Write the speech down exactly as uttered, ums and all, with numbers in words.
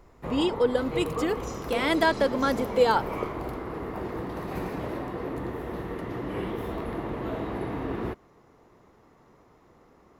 बी Olympic च कैंह् दा तगमा जित्तेआ।